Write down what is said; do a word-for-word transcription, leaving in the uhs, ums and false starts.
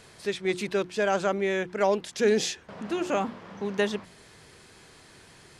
Ze śmieci to przeraża mnie prąd, czynsz. Dużo uderzy.